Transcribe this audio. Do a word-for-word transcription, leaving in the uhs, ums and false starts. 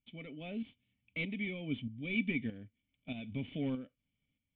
what it was. N W O was way bigger uh, before